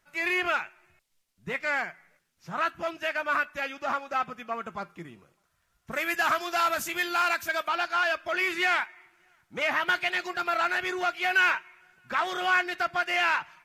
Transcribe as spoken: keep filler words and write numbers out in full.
කිරීම දෙක සරත් පොන්සේක මහත්තයා යුද හමුදාපති බවට පත් කිරීම ත්‍රිවිධ හමුදාව සිවිල් ආරක්ෂක බලකාය පොලිසිය මේ හැම කෙනෙකුටම රණවිරුව කියන ගෞරවාන්විත පදය